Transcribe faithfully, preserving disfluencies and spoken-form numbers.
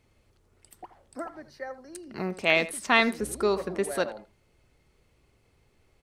Okay, it's time for school for this little...